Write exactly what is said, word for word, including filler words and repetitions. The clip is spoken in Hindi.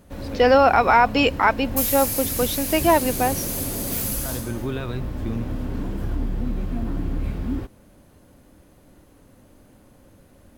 चलो अब आप भी आप भी पूछो, अब कुछ क्वेश्चन है क्या आपके पास? अरे बिल्कुल है भाई, क्यों नहीं।